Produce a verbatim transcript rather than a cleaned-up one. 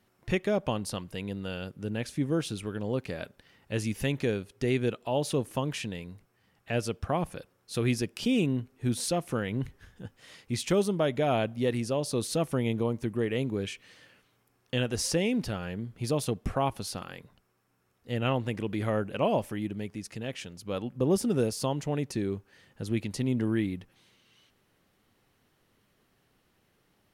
pick up on something in the, the next few verses we're going to look at as you think of David also functioning as a prophet. So he's a king who's suffering. He's chosen by God, yet he's also suffering and going through great anguish. And at the same time, he's also prophesying. And I don't think it'll be hard at all for you to make these connections. But, but listen to this, Psalm twenty-two, as we continue to read.